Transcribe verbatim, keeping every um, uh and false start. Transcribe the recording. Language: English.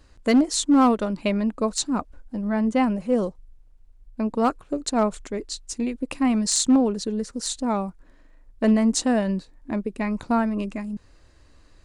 Then it smiled on him and got up and ran down the hill, and Gluck looked after it till it became as small as a little star, and then turned and began climbing again.